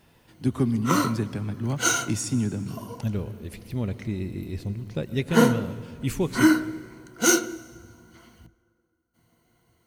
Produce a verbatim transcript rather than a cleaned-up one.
de communion, comme disait le Père Magloire, et signe d'amour. Alors, effectivement, la clé est sans doute là. Il y a quand même un... Il faut accepter...